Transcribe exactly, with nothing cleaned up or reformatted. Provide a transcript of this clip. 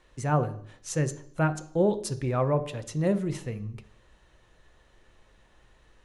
Allen says that ought to be our object in everything.